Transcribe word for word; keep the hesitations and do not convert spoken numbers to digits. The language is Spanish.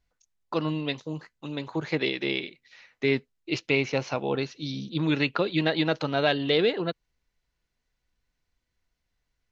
con un menjunje, un menjurje de, de, de especias, sabores y, y muy rico, y una, y una tonada leve, una